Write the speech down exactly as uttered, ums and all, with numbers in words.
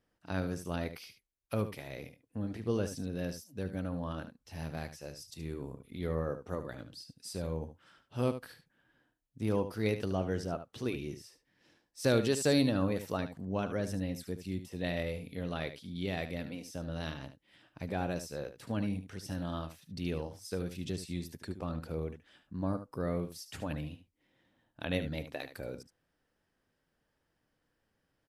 I was like, okay, when people listen to this, they're going to want to have access to your programs. So hook the old Create the Lovers up, please. So just so you know, if like what resonates with you today, you're like, yeah, get me some of that. I got us a twenty percent off deal. So if you just use the coupon code Mark Groves twenty, I didn't make that code.